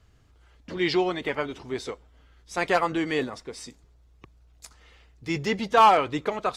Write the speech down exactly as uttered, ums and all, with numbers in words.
Tous les jours, on est capable de trouver ça. cent quarante-deux mille dans ce cas-ci. Des débiteurs, des comptes à